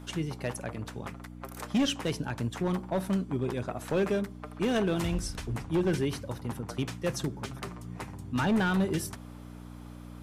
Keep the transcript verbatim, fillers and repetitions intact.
Ausschließlichkeitsagenturen. Hier sprechen Agenturen offen über ihre Erfolge, ihre Learnings und ihre Sicht auf den Vertrieb der Zukunft. Mein Name ist